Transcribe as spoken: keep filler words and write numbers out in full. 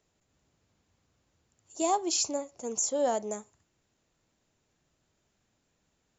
я обычно танцую одна